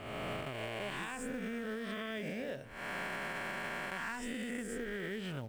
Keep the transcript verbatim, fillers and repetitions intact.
This is the original idea. This is the original.